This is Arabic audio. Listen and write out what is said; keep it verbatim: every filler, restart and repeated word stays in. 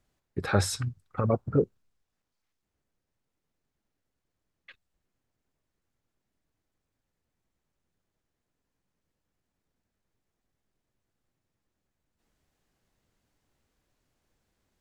يتحسن. فأعتقد-